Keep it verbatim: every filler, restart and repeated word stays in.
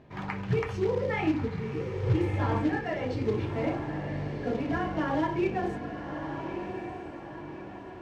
ही चूक नाही कुठली, ही साजरं करायची गोष्ट आहे. कविता कालातीत असते.